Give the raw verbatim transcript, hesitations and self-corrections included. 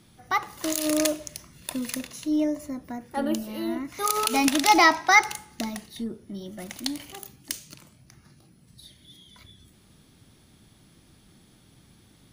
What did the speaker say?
sepatu tuh kecil sepatunya. Itu... dan juga dapat baju nih, bajunya satu.